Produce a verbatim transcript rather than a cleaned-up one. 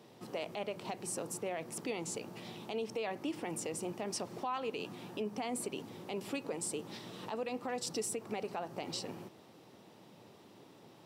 the EDHEC episodes they are experiencing. And if there are differences in terms of quality, intensity, and frequency, I would encourage to seek medical attention.